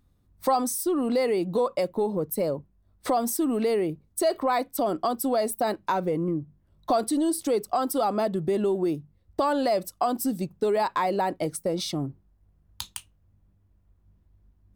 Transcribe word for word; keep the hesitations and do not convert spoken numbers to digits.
from Surulere go Echo Hotel. From Surulere, take right turn onto Western Avenue. Continue straight onto Ahmadu Bello Way. Turn left onto Victoria Island Extension.